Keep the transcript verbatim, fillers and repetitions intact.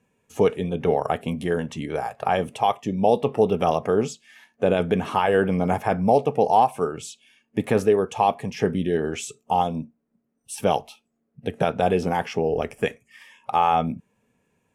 foot in the door. I can guarantee you that. I have talked to multiple developers that have been hired, and then I've had multiple offers because they were top contributors on Svelte. Like that, that is an actual like thing. Um,